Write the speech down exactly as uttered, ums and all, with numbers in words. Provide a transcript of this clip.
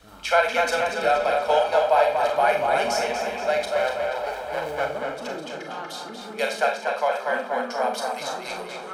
Try to get something done by calling up by by license. Thanks, man. We gotta start this car, car, car drops on these people.